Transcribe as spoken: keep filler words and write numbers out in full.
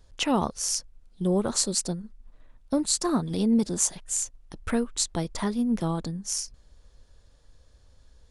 Charles, Lord Ossulston, owned Starnley in Middlesex, approached by Italian gardens.